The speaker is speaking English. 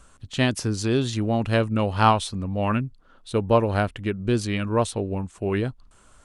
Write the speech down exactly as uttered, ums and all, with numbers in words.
The chances is you won't have no house in the morning, so Bud'll have to get busy and rustle one for you.